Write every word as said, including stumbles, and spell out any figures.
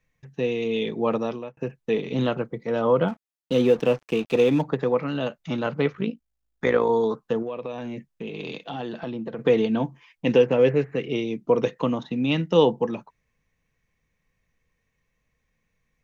de guardarlas este, en la refrigeradora y hay otras que creemos que se guardan en la, en la refri, pero se guardan este, al, a la intemperie, ¿no? Entonces a veces eh, por desconocimiento o por las